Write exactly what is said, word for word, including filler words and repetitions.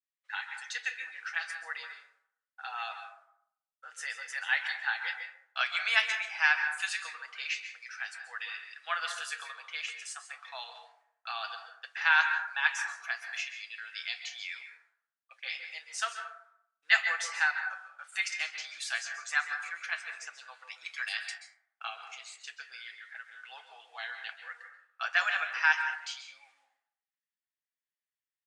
packet. So typically when you're transporting, uh, let's say, let's say an I P packet, uh, you may actually have physical limitations when you transport it. And one of those physical limitations is something called uh, the, the path maximum transmission unit, or the M T U. Okay, and, and some networks have a, a fixed M T U size. For example, if you're transmitting something over the Ethernet, uh, which is typically your, your kind of your local wire network, uh, that would have a path M T U